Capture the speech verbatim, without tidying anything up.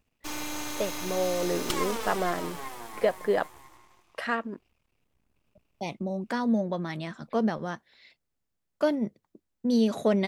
เจ็ดโมงหรือประมาณเกือบเกือบค่แปดโมงเก้าโมงประมาณเนี้ยค่ะ ก็แบบว่า ก็มีคนน